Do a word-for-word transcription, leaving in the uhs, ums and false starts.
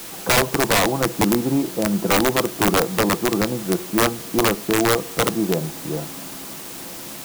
Cal trobar un equilibri entre l'obertura de les organitzacions i la seua pervivència.